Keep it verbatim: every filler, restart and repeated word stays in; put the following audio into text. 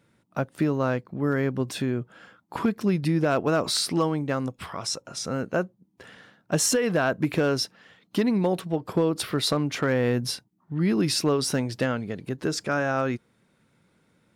I feel like we're able to quickly do that without slowing down the process. And that I say that because getting multiple quotes for some trades really slows things down. You got to get this guy out.